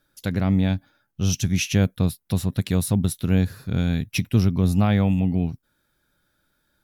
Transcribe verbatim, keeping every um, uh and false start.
Instagramie, że rzeczywiście to, to są takie osoby, z których ci, którzy go znają, mogą